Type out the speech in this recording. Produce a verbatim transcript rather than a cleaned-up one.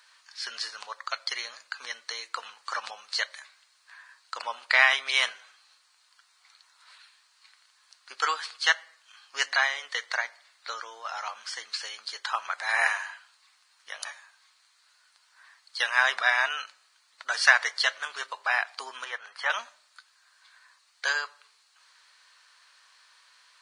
Xin xin một cắt riêng miền tây cầm cầm mồm chật cầm mồm cay miền vì pro chật việt tay để trạch toro aram xem xem chỉ thầm mà đa chẳng á chẳng hai bán đòi xa để chật nó việc bậc bạ tuôn miền chẳng tơ